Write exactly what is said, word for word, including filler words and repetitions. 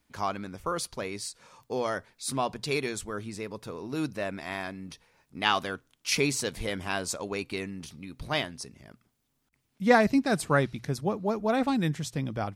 caught him in the first place, or Small Potatoes where he's able to elude them and now their chase of him has awakened new plans in him. Yeah, I think that's right, because what, what, what I find interesting about